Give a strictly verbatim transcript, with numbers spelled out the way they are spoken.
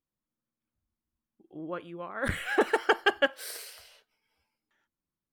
what you are.